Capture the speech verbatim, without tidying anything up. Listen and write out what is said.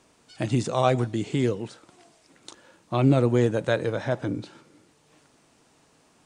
and his eye would be healed. I'm not aware that that ever happened.